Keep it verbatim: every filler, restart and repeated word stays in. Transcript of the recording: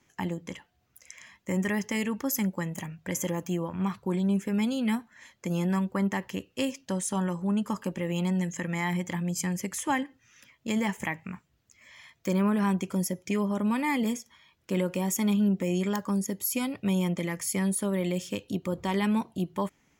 al útero. Dentro de este grupo se encuentran preservativo masculino y femenino, teniendo en cuenta que estos son los únicos que previenen de enfermedades de transmisión sexual, y el diafragma. Tenemos los anticonceptivos hormonales, que lo que hacen es impedir la concepción mediante la acción sobre el eje hipotálamo-hipófisis